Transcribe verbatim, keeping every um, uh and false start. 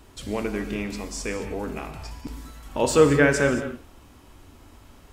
one of their games on sale or not. Also, if you guys haven't